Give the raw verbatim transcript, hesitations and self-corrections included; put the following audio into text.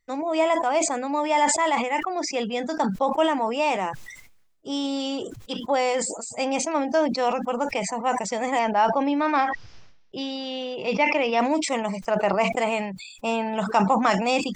no movía la cabeza, no movía las alas, era como si el viento tampoco la moviera. Y, y pues en ese momento yo recuerdo que esas vacaciones las andaba con mi mamá y ella creía mucho en los extraterrestres, en, en los campos magnéticos